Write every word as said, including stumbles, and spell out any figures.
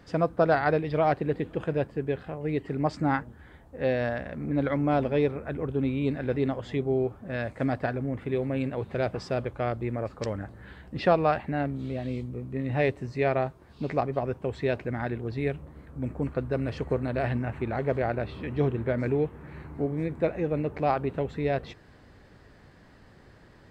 سنطلع على الإجراءات التي اتخذت بقضية المصنع من العمال غير الأردنيين الذين أصيبوا كما تعلمون في اليومين أو الثلاثة السابقة بمرض كورونا. إن شاء الله إحنا يعني بنهاية الزيارة نطلع ببعض التوصيات لمعالي الوزير، بنكون قدمنا شكرنا لأهلنا في العقبة على الجهد اللي بيعملوه، وبنقدر أيضا نطلع بتوصيات